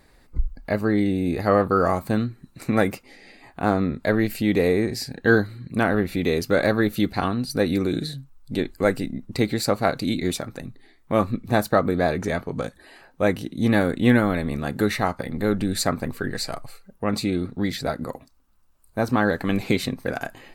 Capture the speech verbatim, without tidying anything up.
every however often, like um, every few days, or not every few days, but every few pounds that you lose, get like take yourself out to eat or something. Well, that's probably a bad example, but like, you know, you know what I mean? Like go shopping, go do something for yourself once you reach that goal. That's my recommendation for that.